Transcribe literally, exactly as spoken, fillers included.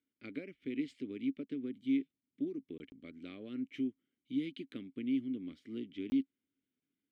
اگر فہرست ؤری پتہٕ ؤرۍ پوٗرٕ پٲٹھۍ بدلاوان چھُ، یہِ ہیٚکہِ کمپنی ہُنٛد مسلہٕ جٲری